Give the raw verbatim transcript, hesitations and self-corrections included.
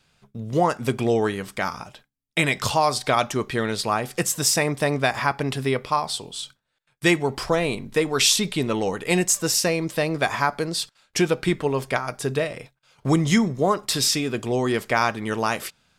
want the glory of God, and it caused God to appear in his life. It's the same thing that happened to the apostles. They were praying, they were seeking the Lord, and it's the same thing that happens to the people of God today. When you want to see the glory of God in your life,